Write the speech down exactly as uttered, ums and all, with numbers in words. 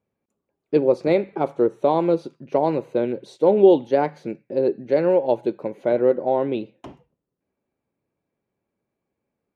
It was named after Thomas Jonathan "Stonewall" Jackson, a general of the Confederate Army.